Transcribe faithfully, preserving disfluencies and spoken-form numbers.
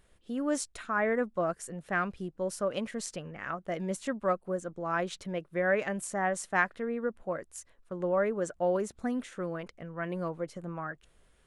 He was tired of books and found people so interesting now that Mister Brooke was obliged to make very unsatisfactory reports, for Laurie was always playing truant and running over to the march.